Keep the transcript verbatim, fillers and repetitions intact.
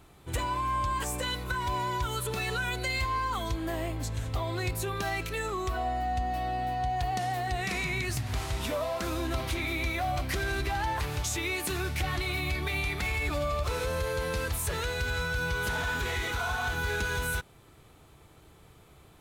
Dust and vows, we learn the old names, only to make new ways. Yoru no kiyoku ga shizuka ni mimi wo utsu.